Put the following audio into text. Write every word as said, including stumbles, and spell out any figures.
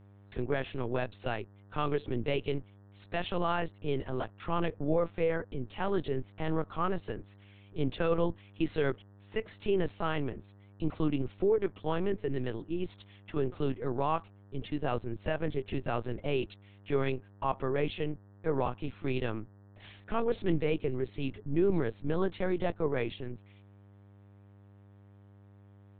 Congressional website. Congressman Bacon specialized in electronic warfare, intelligence, and reconnaissance. In total, he served sixteen assignments, including four deployments in the Middle East, to include Iraq in two thousand seven to two thousand eight during Operation Iraqi Freedom. Congressman Bacon received numerous military decorations